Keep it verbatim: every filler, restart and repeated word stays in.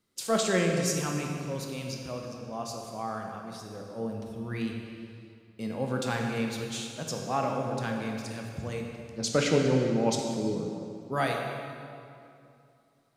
It's frustrating to see how many close games the Pelicans have lost so far, and obviously they're oh and three in overtime games, which that's a lot of overtime games to have played. Especially when you only lost four. Right.